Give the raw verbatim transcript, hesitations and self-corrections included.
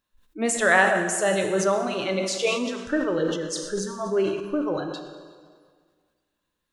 Mister Adams said it was only an exchange of privileges, presumably equivalent.